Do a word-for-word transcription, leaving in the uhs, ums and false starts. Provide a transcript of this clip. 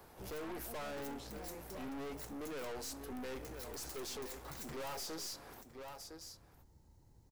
Here we find unique minerals to make special glasses, glasses.